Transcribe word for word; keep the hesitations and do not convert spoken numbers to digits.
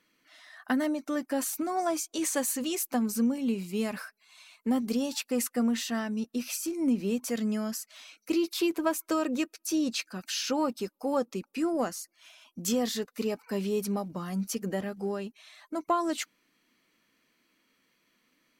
Она метлы коснулась, и со свистом взмыли вверх. Над речкой с камышами их сильный ветер нес. Кричит в восторге птичка, в шоке кот и пес. Держит крепко ведьма бантик дорогой, но палочку